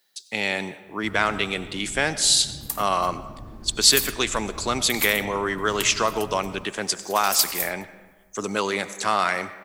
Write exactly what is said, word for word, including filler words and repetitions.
and rebounding in defense, um, specifically from the Clemson game where we really struggled on the defensive glass again for the millionth time.